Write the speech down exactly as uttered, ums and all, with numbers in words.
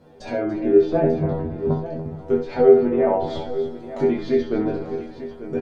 That's how everybody's going to say. That's how everybody else could exist when the